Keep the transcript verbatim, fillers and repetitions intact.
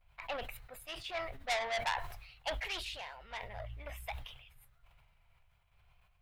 An exposition though about en Christian Manor, Los Ángeles.